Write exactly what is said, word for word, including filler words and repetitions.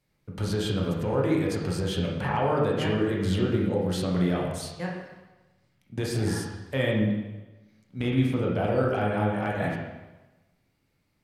a position of authority. It's a position of power that yep. you're exerting over somebody else. Yep. This is, and maybe for the better, I, I, I